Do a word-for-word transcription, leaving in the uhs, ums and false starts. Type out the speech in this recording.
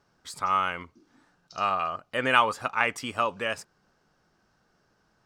first time. Uh, and then I was I T help desk.